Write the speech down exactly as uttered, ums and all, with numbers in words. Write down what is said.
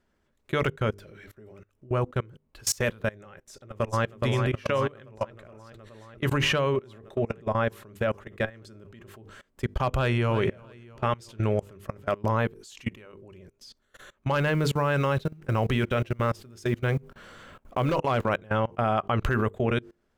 Kia ora koutou, everyone. Welcome to Saturday Nights, another live D and D show and podcast. Every show is recorded live from Valkyrie Games in the beautiful Te Papaioia, Palmerston North, in front of our live studio audience. My name is Ryan Knighton, and I'll be your Dungeon Master this evening. I'm not live right now. Uh, I'm pre-recorded.